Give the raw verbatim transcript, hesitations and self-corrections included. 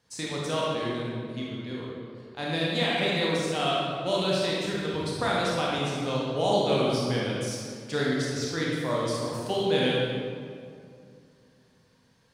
see what's up, dude, and he would do it. And then, yeah, hey, there was, uh, well, no, staying true to the book's premise by means of the Waldo's minutes, during which the screen froze for a full minute.